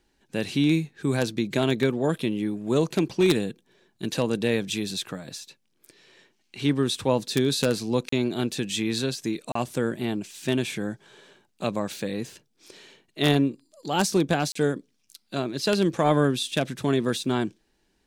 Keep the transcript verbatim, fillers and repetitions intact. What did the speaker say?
that he who has begun a good work in you will complete it until the day of Jesus Christ. Hebrews twelve two says, looking unto Jesus, the author and finisher of our faith. And lastly, Pastor, um, it says in Proverbs chapter twenty, verse nine,